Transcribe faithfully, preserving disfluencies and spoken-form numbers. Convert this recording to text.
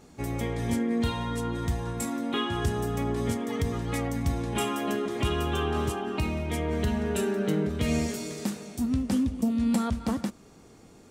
Munting pumapat